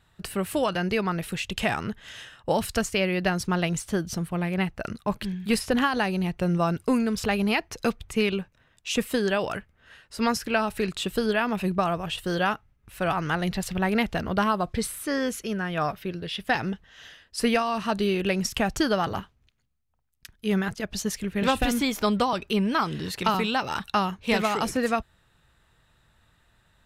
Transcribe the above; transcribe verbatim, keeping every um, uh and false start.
för att få den, det är om man är först i kön. Och oftast är det ju den som har längst tid som får lägenheten. Och mm. just den här lägenheten var en ungdomslägenhet upp till tjugofyra år. Så man skulle ha fyllt tjugofyra, man fick bara vara tjugofyra för att anmäla intresse för lägenheten. Och det här var precis innan jag fyllde tjugofem. Så jag hade ju längst kötid av alla. I och med att jag precis skulle fylla tjugofem. Det var precis någon dag innan du skulle ja. fylla, va? Ja, det var, alltså det var